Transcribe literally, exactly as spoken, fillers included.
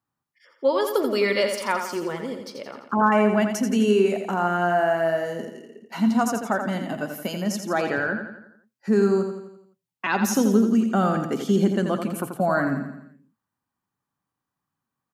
What was the weirdest house you went into? I went to the, uh, penthouse apartment of a famous writer who absolutely owned that he had been looking for porn